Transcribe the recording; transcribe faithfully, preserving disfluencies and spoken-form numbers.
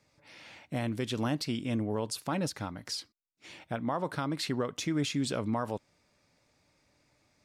and vigilante in World's Finest Comics. At Marvel Comics, he wrote two issues of Marvel